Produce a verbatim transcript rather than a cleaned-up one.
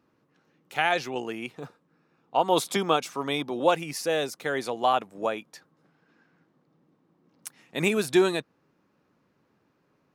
casually, almost too much for me, but what he says carries a lot of weight. And he was doing a